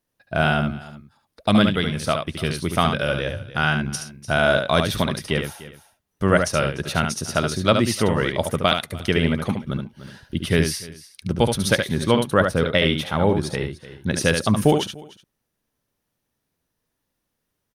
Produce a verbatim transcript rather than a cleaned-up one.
Um, I'm only bringing this up because we found it earlier, and uh, I just wanted to give Barretto the chance to tell us his lovely story off the back of giving him a compliment, because the bottom section is Lawrence Barretto, age, how old is he? And it says, unfortunately...